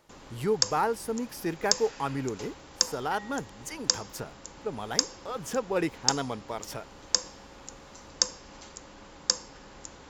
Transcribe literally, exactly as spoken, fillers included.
यो बाल्समिक सिरकाको अमिलोले सलादमा जिङ थप्छ र मलाई अझ बढी खान मन पर्छ।